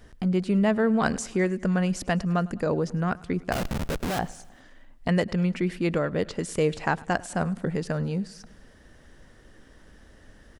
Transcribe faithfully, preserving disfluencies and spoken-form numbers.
And did you never once hear that the money spent a month ago was not three thousand, but less, and that Dmitry Fyodorovich has saved half that sum for his own use?